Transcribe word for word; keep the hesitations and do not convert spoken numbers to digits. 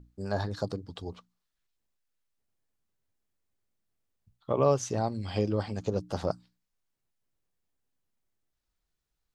إن الأهلي خد البطولة. خلاص يا عم، حلو، احنا كده اتفقنا.